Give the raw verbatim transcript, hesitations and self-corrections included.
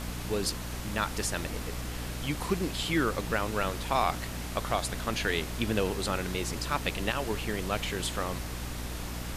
was not disseminated. You couldn't hear a ground round talk across the country, even though it was on an amazing topic. And now we're hearing lectures from